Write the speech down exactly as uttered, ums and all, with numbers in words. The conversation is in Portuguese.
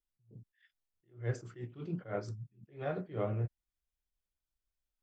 E o resto feito tudo em casa, não tem nada pior, né.